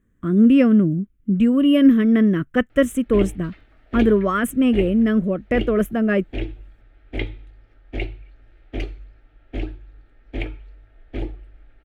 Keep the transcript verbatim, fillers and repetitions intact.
ಅಂಗ್ಡಿಯವ್ನು durian ಹಣ್ಣನ್ನ ಕತ್ತರ್ಸಿ ತೋರ್ಸ್ದ. ಅದ್ರ ವಾಸ್ನೆಗೆ ನಂಗ್ ಹೊಟ್ಟೆ ತೊಳಸ್ದಂಗಾಯ್ತು.